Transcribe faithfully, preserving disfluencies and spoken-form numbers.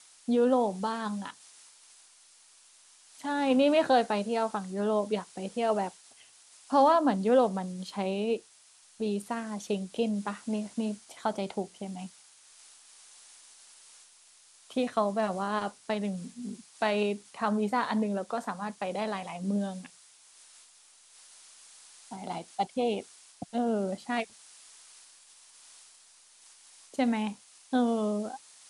ยุโรปบ้างอ่ะใช่นี่ไม่เคยไปเที่ยวฝั่งยุโรปอยากไปเที่ยวแบบเพราะว่าเหมือนยุโรปมันใช้วีซ่าเชงเก้นปะนี่นี่เข้าใจถูกใช่ไหมที่เขาแบบว่าไปหนึ่งไปทำวีซ่าอันหนึงแล้วก็สามารถไปได้หลายๆเมืองอะหลายๆประเทศเออใช่ใช่ไหมเออ